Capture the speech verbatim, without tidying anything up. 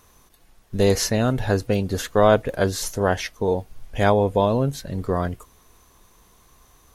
Their sound has been described as thrashcore, power violence and grindcore.